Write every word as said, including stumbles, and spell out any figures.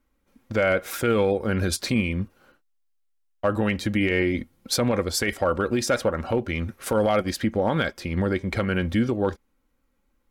that Phil and his team are going to be a somewhat of a safe harbor. At least that's what I'm hoping for a lot of these people on that team, where they can come in and do the work